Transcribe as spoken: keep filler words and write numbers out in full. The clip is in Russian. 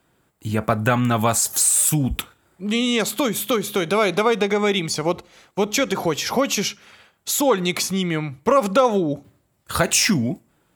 Я подам на вас в суд. Не-не-не, стой, стой, стой, давай, давай договоримся. Вот, вот что ты хочешь? Хочешь, сольник снимем про вдову? Хочу.